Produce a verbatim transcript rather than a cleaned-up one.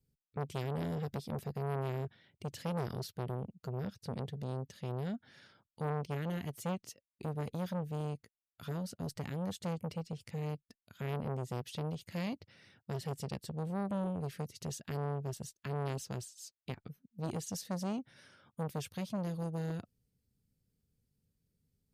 Mit Jana habe ich im vergangenen Jahr die Trainerausbildung gemacht zum Into Being Trainer. Und Jana erzählt über ihren Weg raus aus der Angestellten-Tätigkeit rein in die Selbstständigkeit. Was hat sie dazu bewogen? Wie fühlt sich das an? Was ist anders? Was, ja, wie ist es für sie? Und wir sprechen darüber,